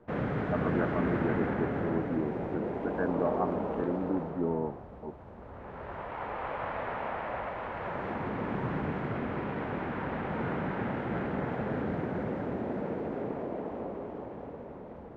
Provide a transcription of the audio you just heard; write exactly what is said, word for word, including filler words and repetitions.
la propria famiglia per questo motivo, tendo a mettere in dubbio